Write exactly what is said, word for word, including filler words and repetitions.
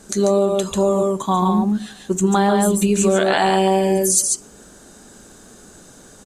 Lord Torcom with Miles Beaver as